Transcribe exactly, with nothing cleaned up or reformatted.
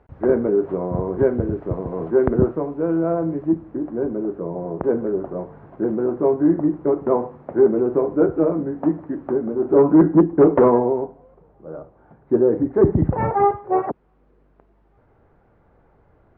J'aime le son, j'aime le son, j'aime le son de la musique, j'aime le son, j'aime le son, j'aime le son du micro-temps, j'aime le son de la musique, j'aime le son du micro-temps. Voilà, c'est la musique qui